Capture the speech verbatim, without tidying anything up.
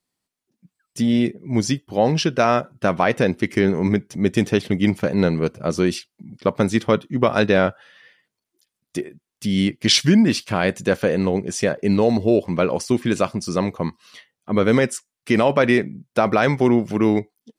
die Musikbranche da da weiterentwickeln und mit mit den Technologien verändern wird. Also ich glaube, man sieht heute überall der die, die Geschwindigkeit der Veränderung ist ja enorm hoch, weil auch so viele Sachen zusammenkommen. Aber wenn wir jetzt genau bei dir da bleiben, wo du wo du